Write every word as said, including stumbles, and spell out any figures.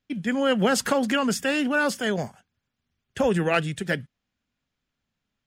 Didn't let West Coast get on the stage? What else they want? Told you, Roger, you took that